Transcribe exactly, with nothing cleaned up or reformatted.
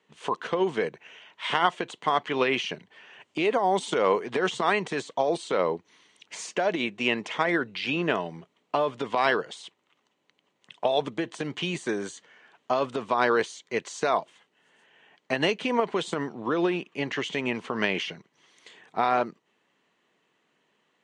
for COVID, half its population. It also, their scientists also studied the entire genome of the virus, all the bits and pieces of the virus itself. And they came up with some really interesting information. Um,